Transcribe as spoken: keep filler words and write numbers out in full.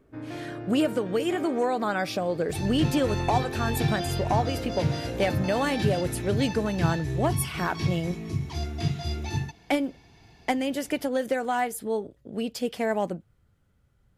We have the weight of the world on our shoulders. We deal with all the consequences with all these people. They have no idea what's really going on, what's happening. And and they just get to live their lives. Well, we take care of all the